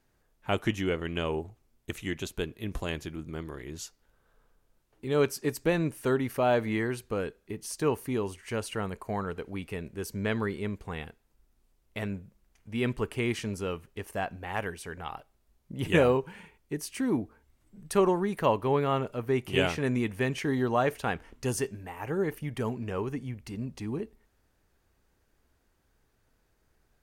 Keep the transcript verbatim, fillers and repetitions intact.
how could you ever know if you've just been implanted with memories? You know, it's it's been thirty-five years, but it still feels just around the corner that we can, this memory implant and the implications of if that matters or not. You yeah. know, it's true. Total Recall, going on a vacation yeah. and the adventure of your lifetime. Does it matter if you don't know that you didn't do it?